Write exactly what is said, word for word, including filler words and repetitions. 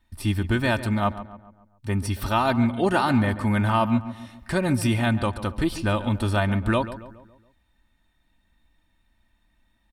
positive Bewertung ab. Wenn Sie Fragen oder Anmerkungen haben, können Sie Herrn Doktor Pichler unter seinem Blog